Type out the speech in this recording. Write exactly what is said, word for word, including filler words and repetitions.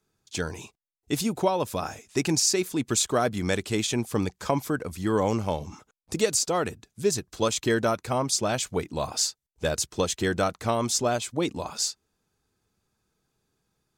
journey. If you qualify, they can safely prescribe you medication from the comfort of your own home. To get started, visit plushcare.com slash weight loss. That's plushcare.com slash weight loss.